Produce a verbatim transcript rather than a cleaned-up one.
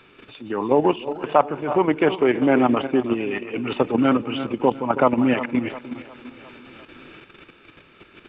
γεωλόγος. Θα απευθυνθούμε και στο ΙΓΜΕ να μας στείλει εμπεριστατωμένο περιστατικό που να κάνω μία εκτίμηση